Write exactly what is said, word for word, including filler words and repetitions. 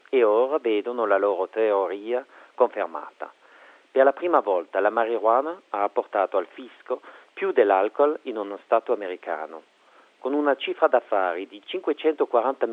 e ora vedono la loro teoria confermata. Per la prima volta la marijuana ha apportato al fisco più dell'alcol in uno Stato americano. Con una cifra d'affari di cinquecentoquaranta